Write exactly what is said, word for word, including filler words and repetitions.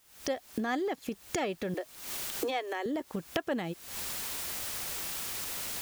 നല്ല ഫിറ്റായിട്ടുണ്ട്. ഞാൻ നല്ല കുട്ടപ്പനായി.